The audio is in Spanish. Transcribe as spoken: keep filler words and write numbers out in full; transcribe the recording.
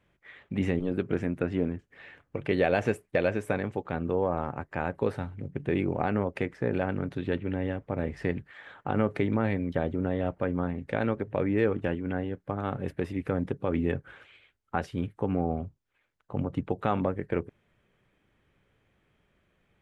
diseños de presentaciones, porque ya las, es- ya las están enfocando a, a cada cosa, lo que te digo, ah, no, que Excel, ah, no, entonces ya hay una I A para Excel, ah, no, que imagen, ya hay una I A para imagen, que, ah, no, que para video, ya hay una I A pa- específicamente para video, así como, como tipo Canva, que creo